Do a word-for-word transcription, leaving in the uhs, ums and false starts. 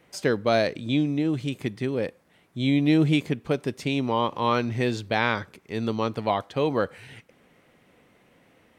but you knew he could do it. You knew he could put the team on, on his back in the month of October.